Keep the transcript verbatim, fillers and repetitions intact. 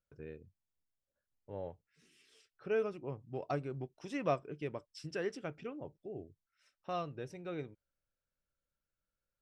돼. 어. 그래가지고 어, 뭐, 아 이게 뭐 굳이 막 이렇게 막 진짜 일찍 갈 필요는 없고 한 내 생각에는